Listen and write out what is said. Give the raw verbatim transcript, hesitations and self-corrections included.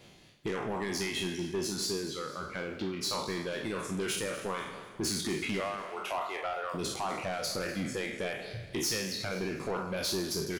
you know, organizations and businesses are, are kind of doing something that, you know, from their standpoint, this is good P R. We're talking about it on this podcast, but I do think that it sends kind of an important message that there's